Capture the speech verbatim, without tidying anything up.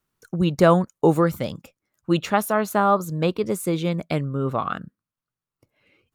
We don't overthink. We trust ourselves, make a decision, and move on.